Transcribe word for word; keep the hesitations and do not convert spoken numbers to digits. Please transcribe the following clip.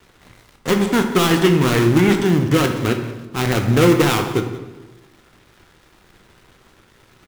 Exercising my reasoned judgment, I have no doubt that